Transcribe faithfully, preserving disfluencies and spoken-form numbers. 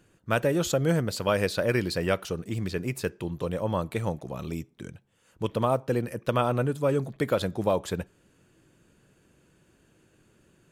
Mä tein jossain myöhemmässä vaiheessa erillisen jakson ihmisen itsetuntoon ja omaan kehonkuvaan liittyen, mutta mä ajattelin, että mä annan nyt vain jonkun pikaisen kuvauksen